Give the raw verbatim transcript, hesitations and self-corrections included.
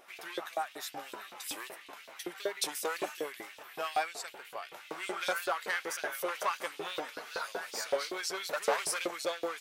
three o'clock this morning. Three? Two thirty? Two thirty? Thirty. No, I was up at five. We left our campus at four o'clock in the morning. Oh my gosh. So it was, it was brutal, but it was all worth it.